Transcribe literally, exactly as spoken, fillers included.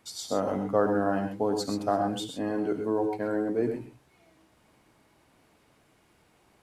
uh, gardener I employed sometimes, and a girl carrying a baby.